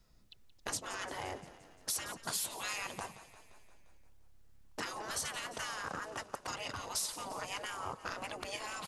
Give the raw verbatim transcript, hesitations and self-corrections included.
اسمع عن السمك الصغير ده. أو مثلا أنت عندك طريقة وصفة معينة أعمله بيها